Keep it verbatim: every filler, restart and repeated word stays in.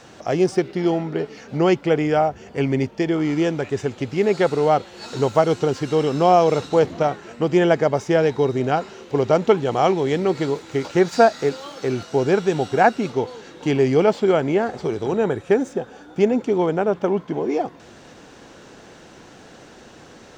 Hay incertidumbre, no hay claridad, el Ministerio de Vivienda, que es el que tiene que aprobar los barrios transitorios, no ha dado respuesta, no tiene la capacidad de coordinar, por lo tanto el llamado al gobierno que, que ejerza el, el poder democrático que le dio la ciudadanía, sobre todo en una emergencia, tienen que gobernar hasta el último día.